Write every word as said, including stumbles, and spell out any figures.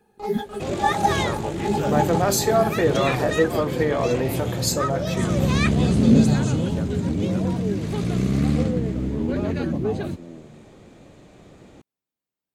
Mae fy masio arferol hefyd fel rheol yn eitha cyson a cryf.